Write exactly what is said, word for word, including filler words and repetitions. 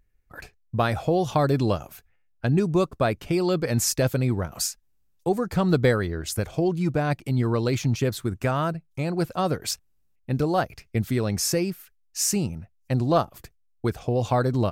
By Wholehearted Love, a new book by Caleb and Stephanie Rouse. Overcome the barriers that hold you back in your relationships with God and with others, and delight in feeling safe, seen, and loved with Wholehearted Love.